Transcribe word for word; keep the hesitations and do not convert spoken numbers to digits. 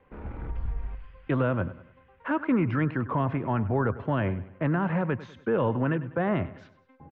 eleven. How can you drink your coffee on board a plane and not have it spilled when it banks?